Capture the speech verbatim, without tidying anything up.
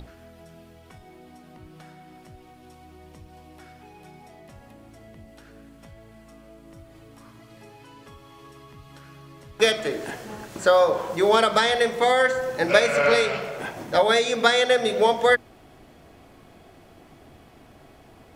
Get to. So you want to band them first, and basically the way you band them, you one person